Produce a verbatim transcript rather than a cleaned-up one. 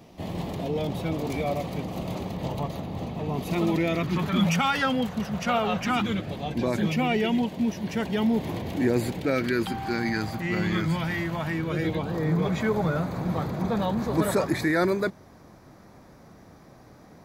Allah'ım sen koru ya Rabbim. Allah'ım sen koru ya Rabbim. Uçağı yamultmuş, uçağı, uçağı. Bak. Uçağı yamultmuş, uçak yamuk. Yazıklar, yazıklar, yazıklar. Eyvah, eyvah, eyvah, eyvah, eyvah. Bir şey yok ama ya. Bak buradan almış o tarafa. İşte yanında